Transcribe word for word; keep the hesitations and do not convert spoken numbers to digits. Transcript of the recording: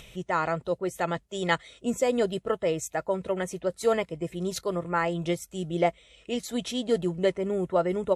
di Taranto questa mattina in segno di protesta contro una situazione che definiscono ormai ingestibile. Il suicidio di un detenuto avvenuto